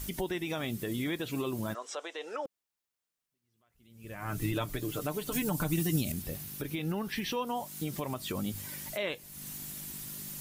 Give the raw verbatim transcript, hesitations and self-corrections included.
ipoteticamente vivete sulla Luna e non sapete nulla degli sbarchi di migranti, di Lampedusa, da questo film non capirete niente, perché non ci sono informazioni. È